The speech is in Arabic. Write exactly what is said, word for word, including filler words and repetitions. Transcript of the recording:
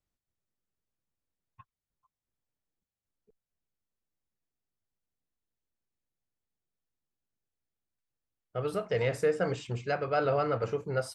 اه بالظبط، يعني هي سياسة مش مش لعبة بقى اللي هو انا بشوف الناس